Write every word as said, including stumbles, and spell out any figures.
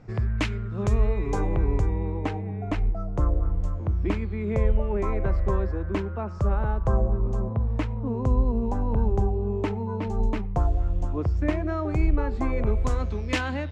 Vive remoendo as coisas do passado. uh, Você não imagina o quanto me arrependo.